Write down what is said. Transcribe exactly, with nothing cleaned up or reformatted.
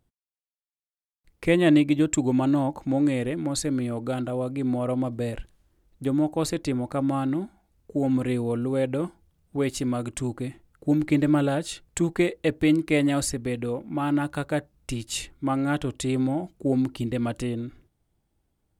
Kenya nigi jotugo manok mong'ere mosemiyo ogandawa gimoro maber. Jomoko osetimo kamano kuom riwo lwedo weche mag tuke. Kuom kinde malach, tuke e piny Kenya osebedo mana kaka tich ma ng'ato timo kuom kinde matin.